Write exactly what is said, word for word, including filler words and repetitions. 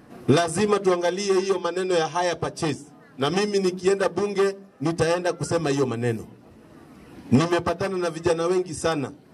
Lazima tuangalie hiyo maneno ya hire purchase. Na mimi nikienda bunge nitaenda kusema hiyo maneno. Nimepatana na vijana wengi sana